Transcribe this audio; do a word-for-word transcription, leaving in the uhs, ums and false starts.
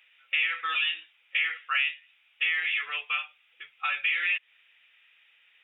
Air Berlin, Air France, Air Europa, Iberia.